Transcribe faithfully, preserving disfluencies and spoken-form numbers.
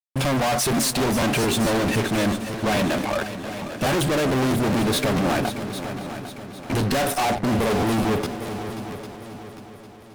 Tom Watson, Steel Venters, Nolan Hickman, Ryan Nembhard. That is what I believe will be the starting lineup. The depth option, but I believe will